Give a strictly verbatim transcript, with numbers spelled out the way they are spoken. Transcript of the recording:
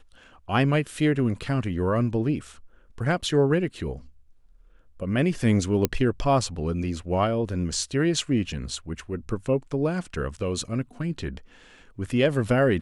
I might fear to encounter your unbelief, perhaps your ridicule. But many things will appear possible in these wild and mysterious regions which would provoke the laughter of those unacquainted with the ever-varied